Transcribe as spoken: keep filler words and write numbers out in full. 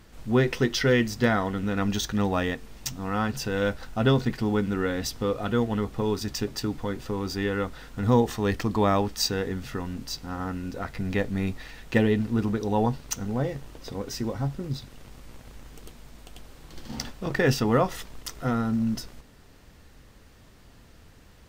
Wakelet trades down, and then I'm just going to lay it. Alright, uh, I don't think it'll win the race, but I don't want to oppose it at two point four zero, and hopefully it'll go out uh, in front and I can get me get in a little bit lower and lay it. So let's see what happens. Okay, so we're off, and